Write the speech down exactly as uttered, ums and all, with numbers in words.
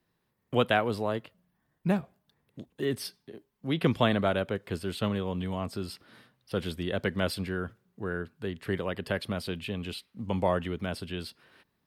what that was like? No. It's we complain about Epic because there's so many little nuances, such as the Epic Messenger, where they treat it like a text message and just bombard you with messages.